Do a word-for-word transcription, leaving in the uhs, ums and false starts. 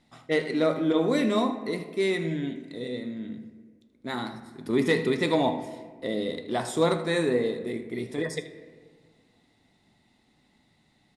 Eh, lo, lo bueno es que, mm, eh, nada, tuviste, tuviste como eh, la suerte de, de que la historia se...